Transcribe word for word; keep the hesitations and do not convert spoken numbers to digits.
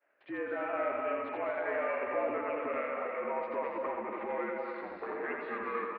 Yeah, that's quite a uh, violent affair. Last time I got the fights, got into it.